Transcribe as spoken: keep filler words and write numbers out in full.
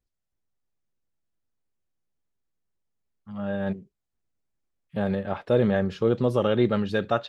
يعني يعني احترم، يعني مش وجهة نظر غريبة، مش زي بتاعت